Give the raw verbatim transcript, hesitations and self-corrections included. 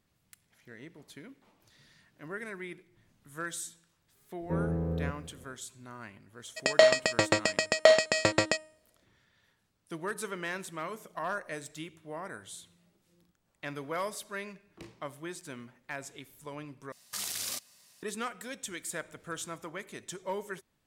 if you're able to. And we're going to read verse four down to verse nine. Verse four down to verse nine. The words of a man's mouth are as deep waters, and the wellspring of wisdom as a flowing brook. It is not good to accept the person of the wicked, to overthrow